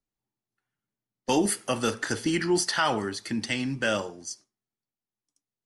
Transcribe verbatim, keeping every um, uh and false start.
Both of the cathedral's towers contain bells.